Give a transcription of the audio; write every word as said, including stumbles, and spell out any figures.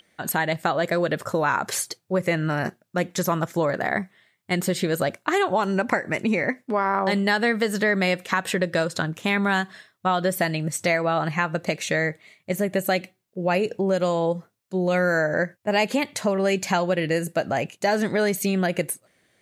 outside, I felt like I would have collapsed within the, like, just on the floor there. And so she was like, I don't want an apartment here. Wow. Another visitor may have captured a ghost on camera while descending the stairwell, and I have a picture. It's like this like white little blur that I can't totally tell what it is, but like doesn't really seem like it's